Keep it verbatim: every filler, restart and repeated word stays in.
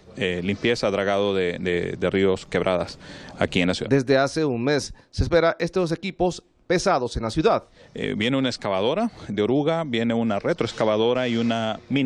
Eh, limpieza, dragado de, de, de ríos, quebradas aquí en la ciudad. Desde hace un mes se espera estos equipos pesados en la ciudad. Eh, viene una excavadora de oruga, viene una retroexcavadora y una mini